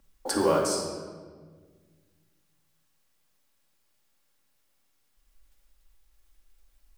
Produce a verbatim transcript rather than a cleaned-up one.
to us.